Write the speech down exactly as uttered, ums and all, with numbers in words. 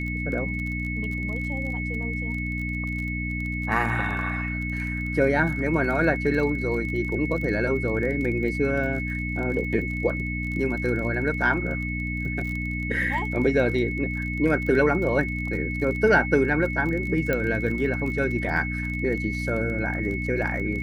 Ở đâu? Mình cũng mới chơi thôi, bạn chơi lâu chưa? À, chơi á, nếu mà nói là chơi lâu rồi thì cũng có thể là lâu rồi đấy. Mình ngày xưa uh, đội tuyển quận, nhưng mà từ hồi năm lớp tám cơ. Còn bây giờ thì, nhưng mà từ lâu lắm rồi. Tức là từ năm lớp tám đến bây giờ là gần như là không chơi gì cả. Bây giờ chỉ sờ lại để chơi lại